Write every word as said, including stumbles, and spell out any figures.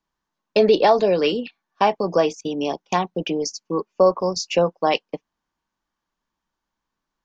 In the elderly, hypoglycemia can produce focal stroke-like effects.